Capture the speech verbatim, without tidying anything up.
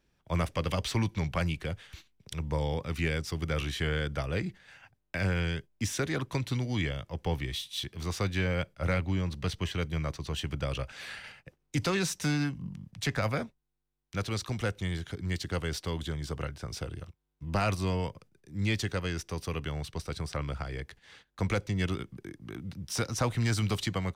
Ona wpada w absolutną panikę, bo wie, co wydarzy się dalej. I serial kontynuuje opowieść, w zasadzie reagując bezpośrednio na to, co się wydarza. I to jest ciekawe, natomiast kompletnie nieciekawe jest to, gdzie oni zabrali ten serial. Bardzo nieciekawe jest to, co robią z postacią Salmy Hayek. Kompletnie nie, całkiem niezłym dowcipem